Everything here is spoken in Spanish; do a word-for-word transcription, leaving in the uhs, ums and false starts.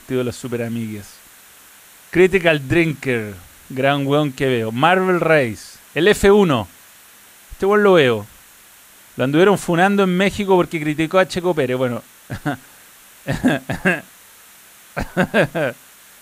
Tío de los super amigues. Critical Drinker. Gran weón que veo. Marvel Race. El F uno. Este weón lo veo. Lo anduvieron funando en México porque criticó a Checo Pérez. Bueno.